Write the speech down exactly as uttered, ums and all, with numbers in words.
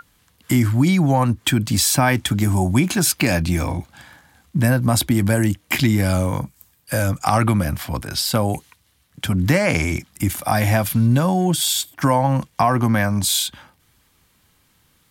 if we want to decide to give a weekly schedule, then it must be a very clear uh, argument for this. So today, if I have no strong arguments